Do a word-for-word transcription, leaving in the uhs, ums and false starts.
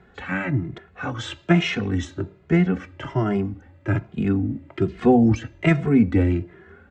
understand how special is the bit of time that you devote every day